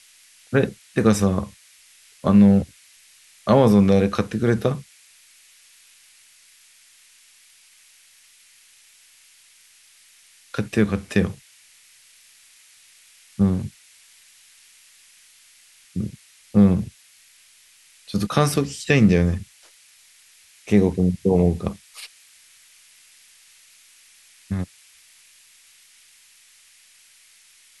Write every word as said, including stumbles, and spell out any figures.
あれてかさ、あの、アマゾンであれ買ってくれた？買ってよ、買ってよ。うん。うん。うん。ちょっと感想聞きたいんだよね。圭吾君どう思うか。うん。